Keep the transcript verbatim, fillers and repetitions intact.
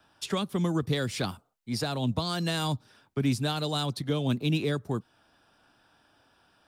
struck from a repair shop. He's out on bond now, but he's not allowed to go on any airport